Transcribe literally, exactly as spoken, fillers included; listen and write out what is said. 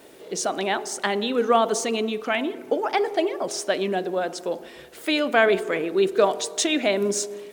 is something else, and you would rather sing in Ukrainian or anything else that you know the words for, feel very free. We've got two hymns